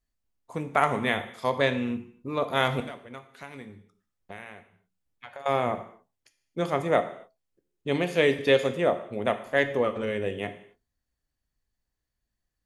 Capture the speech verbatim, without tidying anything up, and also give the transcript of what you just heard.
คุณตาผมเนี่ยเขาเป็นโรอ่าหูดับไปเนาะข้างหนึ่งอ่าแล้วก็ด้วยความที่แบบยังไม่เคยเจอคนที่แบบหูดับใกล้ตัวเลยอะไรเงี้ย